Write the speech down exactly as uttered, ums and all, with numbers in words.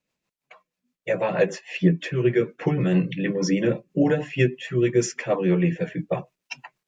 Er war als viertürige Pullman-Limousine oder viertüriges Cabriolet verfügbar.